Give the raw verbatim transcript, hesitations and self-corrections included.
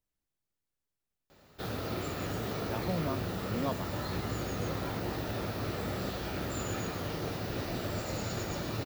然后呢，我们要把它